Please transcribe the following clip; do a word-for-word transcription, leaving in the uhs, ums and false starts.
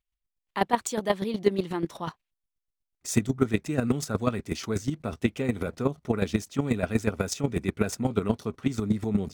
À partir d'avril deux mille vingt-trois. C W T annonce avoir été choisi par T K Elevator pour la gestion et la réservation des déplacements de l'entreprise au niveau mondial.